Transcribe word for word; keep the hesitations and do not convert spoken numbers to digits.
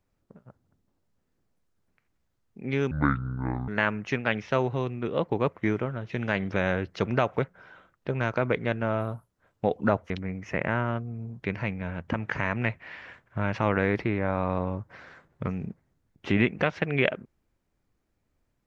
Như mình làm chuyên ngành sâu hơn nữa của cấp cứu, đó là chuyên ngành về chống độc ấy, tức là các bệnh nhân ờ, ngộ độc thì mình sẽ tiến hành ờ, thăm khám này. À, sau đấy thì ờ, ừm, chỉ định các xét nghiệm